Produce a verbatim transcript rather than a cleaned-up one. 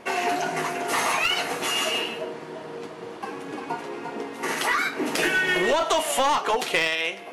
What the fuck? Okay.